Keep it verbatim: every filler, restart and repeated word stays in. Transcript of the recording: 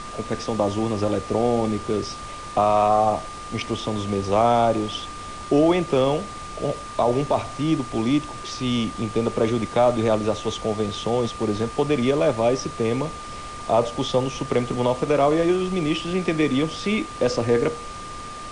confecção das urnas eletrônicas, a instrução dos mesários, ou então algum partido político que se entenda prejudicado em realizar suas convenções, por exemplo, poderia levar esse tema à discussão no Supremo Tribunal Federal, e aí os ministros entenderiam se essa regra